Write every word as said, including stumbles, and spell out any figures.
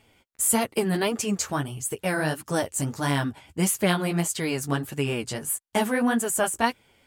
Set in the nineteen twenties, the era of glitz and glam, this family mystery is one for the ages. Everyone's a suspect,